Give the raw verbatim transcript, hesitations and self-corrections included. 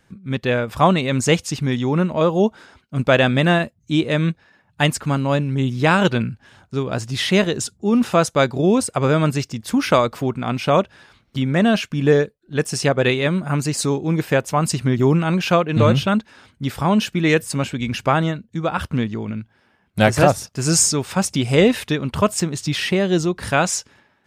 mit der Frauen-E M sechzig Millionen Euro und bei der Männer-E M eins Komma neun Milliarden. So, also die Schere ist unfassbar groß, aber wenn man sich die Zuschauerquoten anschaut, die Männerspiele letztes Jahr bei der E M haben sich so ungefähr zwanzig Millionen angeschaut in mhm. Deutschland. Die Frauenspiele jetzt zum Beispiel gegen Spanien über acht Millionen. Ja, das krass. Heißt, das ist so fast die Hälfte und trotzdem ist die Schere so krass.